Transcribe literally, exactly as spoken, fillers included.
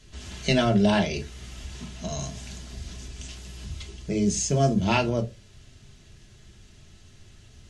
in our life. Uh, there is Srimad Bhagavat